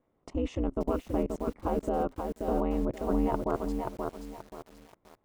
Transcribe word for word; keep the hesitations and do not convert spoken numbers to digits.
of the workplace because of the way in which our networks